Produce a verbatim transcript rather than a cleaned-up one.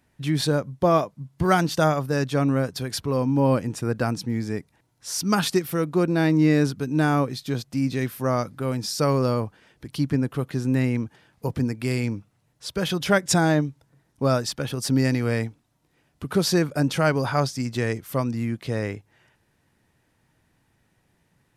producer, but branched out of their genre to explore more into the dance music. Smashed it for a good nine years, but now it's just D J Frog going solo, but keeping the Crookers name up in the game. Special track time. Well, it's special to me anyway. Percussive and tribal house D J from the U K.